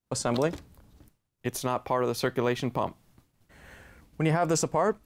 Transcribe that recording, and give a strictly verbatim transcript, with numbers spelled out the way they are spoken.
assembly. It's not part of the circulation pump. When you have this apart,